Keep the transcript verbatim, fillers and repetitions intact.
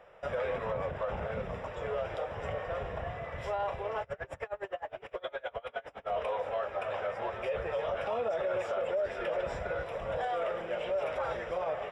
Well, we'll have to discover that.